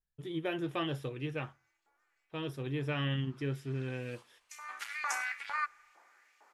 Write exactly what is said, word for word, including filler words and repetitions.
这一般是放在手机上，放在手机上就是。